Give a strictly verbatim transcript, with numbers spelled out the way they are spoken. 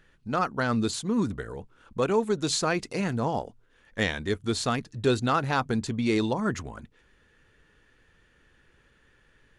not round the smooth barrel, but over the sight and all, and if the sight does not happen to be a large one,